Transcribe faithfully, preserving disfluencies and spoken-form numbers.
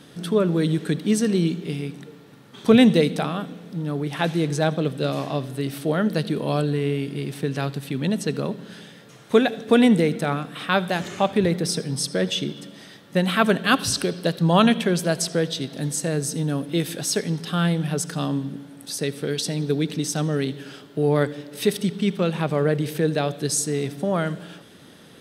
Tool where you could easily uh, pull in data. You know, we had the example of the, of the form that you all uh, filled out a few minutes ago. Pull, pull in data, have that populate a certain spreadsheet, then have an app script that monitors that spreadsheet and says, you know, if a certain time has come, say for saying the weekly summary, or fifty people have already filled out this uh, form,